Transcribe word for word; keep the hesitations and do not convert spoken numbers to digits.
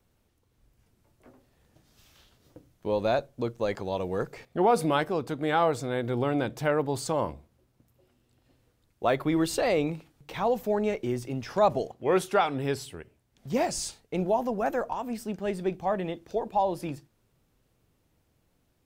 Well, that looked like a lot of work. It was, Michael. It took me hours and I had to learn that terrible song. Like we were saying, California is in trouble. Worst drought in history. Yes, and while the weather obviously plays a big part in it, poor policies